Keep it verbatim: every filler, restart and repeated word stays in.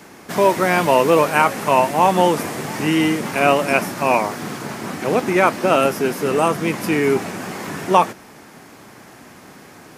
program or a little app called Almost G L S R. And what the app does is it allows me to lock